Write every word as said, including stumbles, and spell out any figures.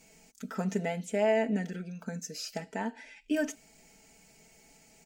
kontynencie na drugim końcu świata i od